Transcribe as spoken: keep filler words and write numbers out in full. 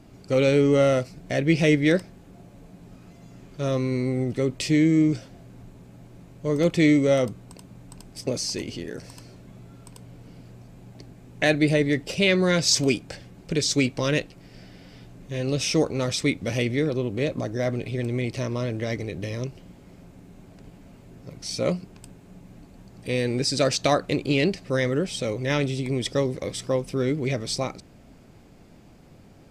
Go to uh, add behavior. Um, go to, or go to, uh, let's see here. Add behavior, camera, sweep. Put a sweep on it. And let's shorten our sweep behavior a little bit by grabbing it here in the mini timeline and dragging it down. Like so. And this is our start and end parameters. So now as you can scroll, uh, scroll through, we have a slot.